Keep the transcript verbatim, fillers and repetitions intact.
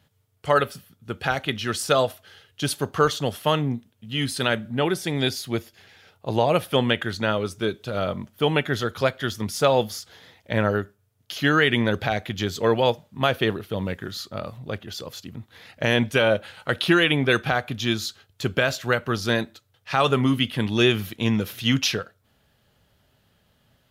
part of the package yourself just for personal fun use. And I'm noticing this with a lot of filmmakers now, is that um, filmmakers are collectors themselves and are curating their packages, or well, my favorite filmmakers, uh, like yourself, Stephen, and uh, are curating their packages to best represent how the movie can live in the future.